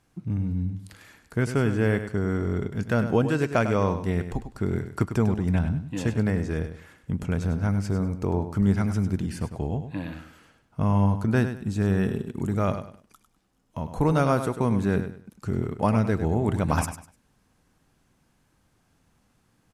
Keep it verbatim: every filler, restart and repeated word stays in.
음, 그래서, 그래서 이제 그 일단 원자재 가격의 폭, 그 급등으로 인한 예. 최근에 이제 인플레이션 상승 또 금리 상승들이 있었고, 예. 어 근데 이제 우리가 어, 코로나가 조금 이제 그 완화되고 우리가 마스크